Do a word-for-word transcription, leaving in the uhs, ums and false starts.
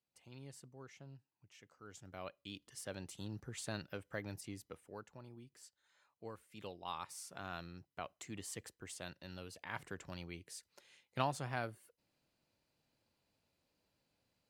spontaneous abortion, which occurs in about eight to seventeen percent of pregnancies before twenty weeks, or fetal loss, um, about two to six percent in those after twenty weeks. You can also have